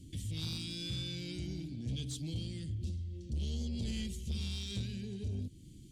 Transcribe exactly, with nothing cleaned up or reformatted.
Five minutes more, only five.